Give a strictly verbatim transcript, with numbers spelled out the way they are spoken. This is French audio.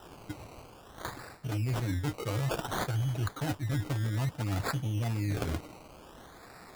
La nouvelle école a servi de camp de formation à la Seconde Guerre mondiale.